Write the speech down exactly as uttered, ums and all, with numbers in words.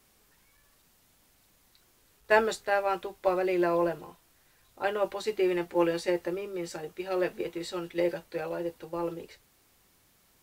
Tämmöistä tää vaan tuppaa välillä olemaan. Ainoa positiivinen puoli on se, että Mimmin sai pihalle vietyä, se on nyt leikattu ja laitettu valmiiksi.